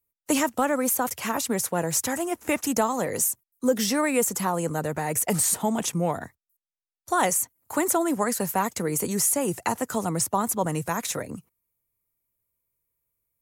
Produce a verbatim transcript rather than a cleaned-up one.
They have buttery soft cashmere sweaters starting at fifty dollars, luxurious Italian leather bags, and so much more. Plus, Quince only works with factories that use safe, ethical, and responsible manufacturing.